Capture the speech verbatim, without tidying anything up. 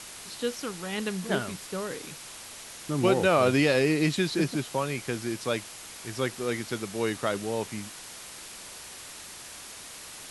It's just a random goofy no. story. No but no, thing. yeah, it's just it's just funny because it's like it's like like it said, the boy who cried wolf. He